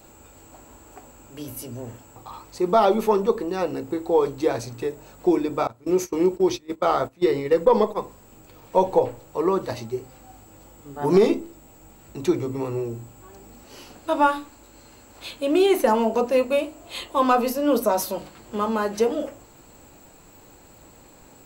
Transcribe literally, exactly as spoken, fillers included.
bíi ti bù. ṣé bá a wí fún ọjọ́ kìíní àná pé kó o jẹ àṣìjẹ kó o lè bá a finú soyún kó o sì lè bá a fi ẹ̀yìn rẹ gbọ́mọ kan ọkọ̀ ọlọ́jà ṣìjẹ omi ní tí òjò bímọ nù. bàbá èmi yèsì àwọn nǹkan tó yẹ pé wọ́n máa fi sínú ìsàsùn màá máa jẹ́ mọ́.